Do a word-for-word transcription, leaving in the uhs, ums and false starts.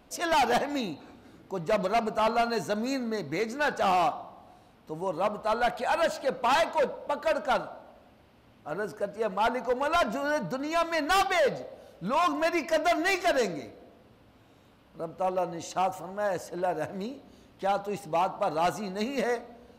सिला रहमी को जब रब ताला ने ज़मीन में भेजना चाहा तो वो रब ताला के अरश के पाए को पकड़कर अर्ज करती है, मालिक ओ मौला जो दुनिया में ना भेज, लोग मेरी कदर नहीं करेंगे। रब ताला ने इरशाद फरमाया, सिला रहमी क्या तू इस बात पर राजी नहीं है